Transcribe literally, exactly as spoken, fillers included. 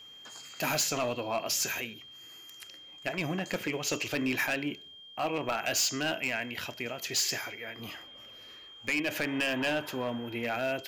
تحسن وضعها الصحي. يعني هناك في الوسط الفني الحالي أربع أسماء يعني خطيرات في السحر، يعني بين فنانات ومذيعات